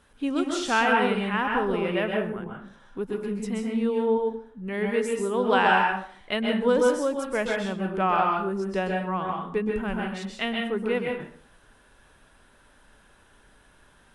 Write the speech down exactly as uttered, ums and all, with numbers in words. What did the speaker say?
He looked shyly and happily at everyone, with a continual, nervous little laugh and the blissful expression of a dog who has done wrong, been punished, and forgiven.